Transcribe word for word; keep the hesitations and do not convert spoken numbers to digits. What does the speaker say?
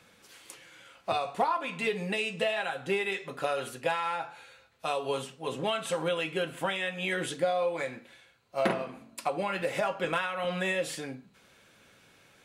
Uh, probably didn't need that. I did it because the guy uh, was, was once a really good friend years ago, and um, I wanted to help him out on this, and